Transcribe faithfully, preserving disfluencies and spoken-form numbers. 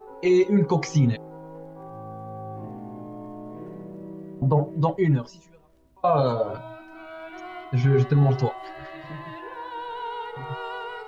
et une coccinelle. Dans, dans une heure. Si tu ne pas, euh, je, je te mange toi.